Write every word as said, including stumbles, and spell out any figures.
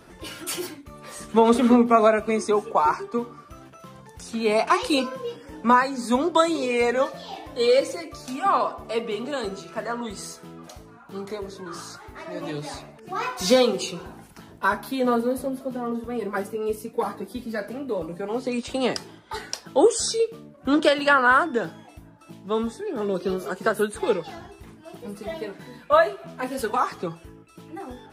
Vamos agora conhecer o quarto, que é aqui. Mais um banheiro. Esse aqui, ó, é bem grande. Cadê a luz? Não temos luz. Meu Deus. Gente, aqui nós não estamos contando a luz do banheiro, mas tem esse quarto aqui que já tem dono, que eu não sei de quem é. Oxi, não quer ligar nada. Vamos subir, Malu, aqui, aqui tá tudo escuro. Não sei o que é. Oi, aqui é seu quarto? Não.